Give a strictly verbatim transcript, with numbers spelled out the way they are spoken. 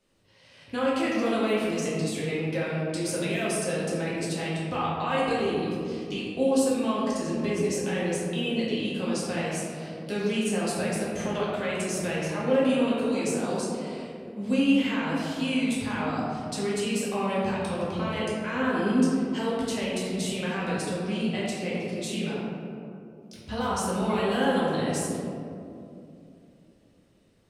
Now, I could run away from this industry and go and do something else to, to make this change, but I believe the awesome marketers and business owners in the e-commerce space, the retail space, the product creator space, however you want to call yourselves, we have huge power to reduce our impact on the planet and help change consumer habits, to re-educate the consumer. Plus, the more I learn on this,